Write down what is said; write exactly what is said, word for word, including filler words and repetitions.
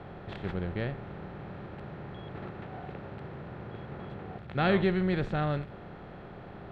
Stupid, okay? Now no. You're giving me the silent